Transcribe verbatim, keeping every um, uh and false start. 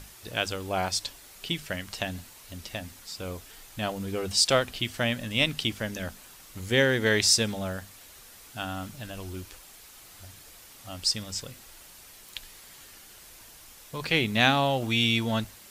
as our last keyframe, ten and ten. So now when we go to the start keyframe and the end keyframe, they're very, very similar, um, and that'll loop um, seamlessly. Okay, now we want